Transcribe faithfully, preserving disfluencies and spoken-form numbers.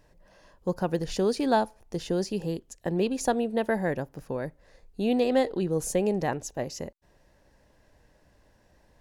We'll cover the shows you love, the shows you hate, and maybe some you've never heard of before. You name it, we will sing and dance about it.